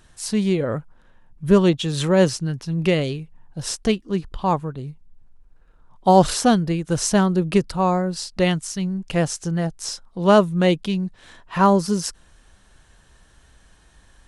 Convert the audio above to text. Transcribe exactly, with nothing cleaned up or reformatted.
seer, villages resonant and gay, a stately poverty. All Sunday the sound of guitars, dancing, castanets, love-making, houses